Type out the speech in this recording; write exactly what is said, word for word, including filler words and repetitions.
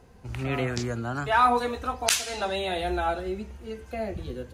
ਨੇੜੇ ਹੋਈ ਜਾਂਦਾ ਨਾ। ਕਿਆ ਹੋ ਗਿਆ ਮਿੱਤਰੋ, ਕੁੱਕ ਦੇ ਨਵੇਂ ਆਏ ਆ ਨਾਲ, ਇਹ ਵੀ ਇਹ ਘੈਂਟ ਹੀ ਆ।